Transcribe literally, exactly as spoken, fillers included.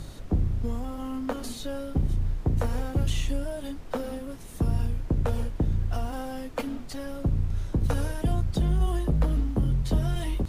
warn myself that I shouldn't play with fire, but I can tell that I'll do it one more time.